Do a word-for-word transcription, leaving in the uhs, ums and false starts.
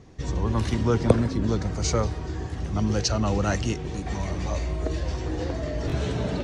So we're gonna keep looking. I'm gonna keep looking for sure. And I'm gonna let y'all know what I get.